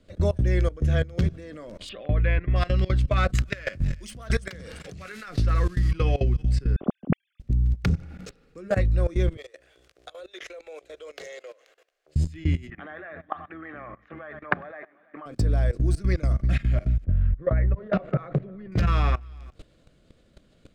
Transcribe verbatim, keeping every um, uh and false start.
Go up there, you know, but I know it there, you know. Sure, then, man, I don't know which part is there. Which part is there? Up on the National Reload. But right now, you hear me? I have a little amount I don't there, you know. See, and I like back the winner. So right now, I like the man tell I, who's the winner? Right now, you have to ask the winner.